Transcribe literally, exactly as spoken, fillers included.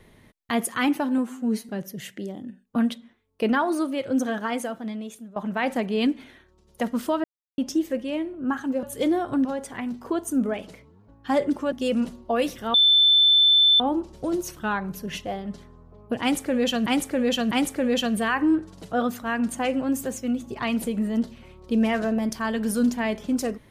als einfach nur Fußball zu spielen. Und genauso wird unsere Reise auch in den nächsten Wochen weitergehen. Doch bevor wir in die Tiefe gehen, machen wir uns inne und heute einen kurzen Break. Halten kurz, geben euch Raum, uns Fragen zu stellen. Und eins können wir schon, eins können wir schon, eins können wir schon sagen, eure Fragen zeigen uns, dass wir nicht die Einzigen sind, die mehr über mentale Gesundheit, Hintergründe